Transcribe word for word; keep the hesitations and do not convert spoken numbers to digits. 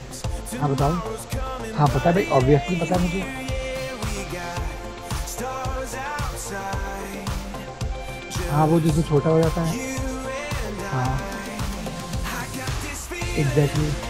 हाँ बताओ। हाँ पता है भाई, ऑब्वियसली पता है मुझे। हाँ वो जिससे छोटा हो जाता है। हाँ एग्जैक्टली।